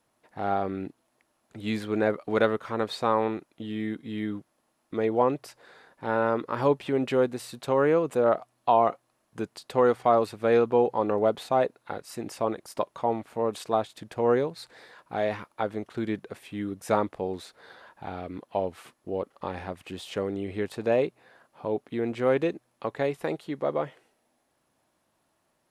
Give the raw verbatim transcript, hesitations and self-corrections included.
Um, use whatever, whatever kind of sound you, you may want. Um, I hope you enjoyed this tutorial. There are the tutorial files available on our website at synthsonics.com forward slash tutorials. I, I've included a few examples um, of what I have just shown you here today. Hope you enjoyed it. Okay, thank you. Bye bye.